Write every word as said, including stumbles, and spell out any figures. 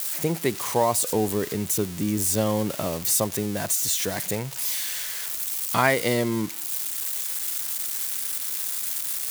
I think they cross over into the zone of something that's distracting. I am